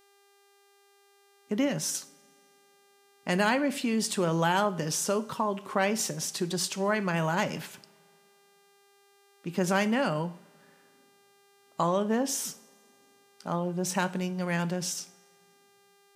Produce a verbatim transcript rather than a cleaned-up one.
It is. And I refuse to allow this so-called crisis to destroy my life. Because I know all of this, all of this happening around us,